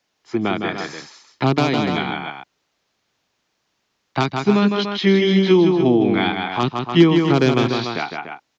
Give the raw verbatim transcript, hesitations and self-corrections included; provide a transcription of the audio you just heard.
妻です。ただいま、竜巻注意情報が発表されました。